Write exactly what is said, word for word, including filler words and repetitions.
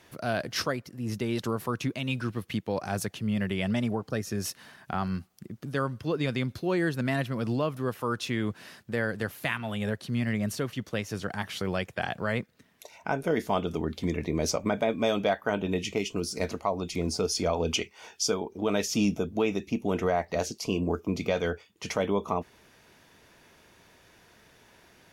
uh, trite these days to refer to any group of people as a community. And many workplaces, um, their you know, the employers, the management would love to refer to their their family, their community, and so few places are actually like that, right? I'm very fond of the word community myself. My my own background in education was anthropology and sociology. So when I see the way that people interact as a team working together to try to accomplish